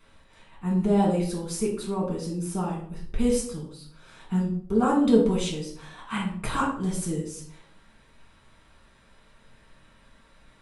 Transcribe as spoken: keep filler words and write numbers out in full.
And there they saw six robbers inside with pistols and blunderbushes and cutlasses.